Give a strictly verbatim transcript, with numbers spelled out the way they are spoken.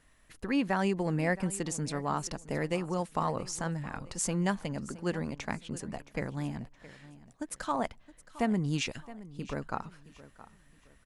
If three valuable American citizens are lost up there, they will follow somehow, to say nothing of the glittering attractions of that fair land. Let's call it Feminesia, he broke off.